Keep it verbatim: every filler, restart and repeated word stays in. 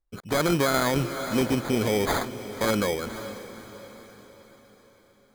Devin Brown, Lincoln Kuhnholz, Aaron Nolan.